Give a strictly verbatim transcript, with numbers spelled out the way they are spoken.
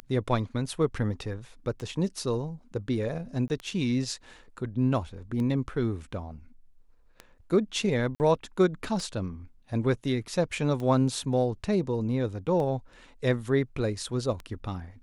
The appointments were primitive, but the schnitzel, the beer, and the cheese could not have been improved on. Good cheer brought good custom, and with the exception of one small table near the door, every place was occupied.